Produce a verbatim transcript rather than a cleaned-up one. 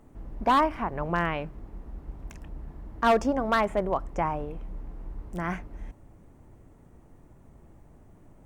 ได้ค่ะน้องไมล์เอาที่น้องไมล์สะดวกใจนะ